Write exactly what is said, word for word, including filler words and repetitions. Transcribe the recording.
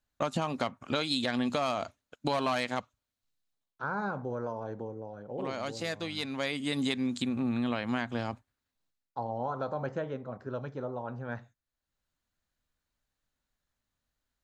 ลอดช่องกับแล้วอีกอย่างหนึ่งก็บัวลอยครับอ่าบัวลอยบัวลอยโอ้บัวลอยเอาแช่ตู้บัวลอยเย็นไว้เย็นเย็นกินอืมอร่อยมากเลยครับอ๋อเราต้องไปแช่เย็นก่อนคือเราไม่กินร้อนๆใช่ไหม